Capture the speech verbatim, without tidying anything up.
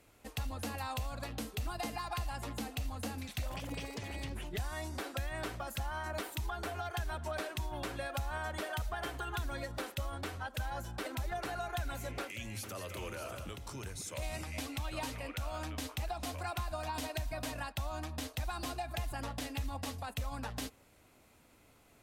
Estamos a la orden, uno de lavadas y salimos a misiones. Ya intenten pasar, sumando los ranas por el bulevar. Y el aparato en mano y el tostón atrás. El mayor de los ranas siempre. Instaladora Locura Son. Uno y al tentón, quedó comprobado la vez del que ve ratón. Que vamos de fresa, no tenemos compasión.